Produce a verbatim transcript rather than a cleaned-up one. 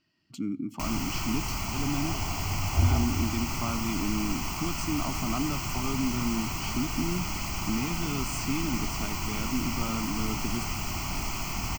vor allem ein Schnittelement, ähm, in dem quasi in kurzen, aufeinanderfolgenden Schnitten mehrere Szenen gezeigt werden über eine gewisse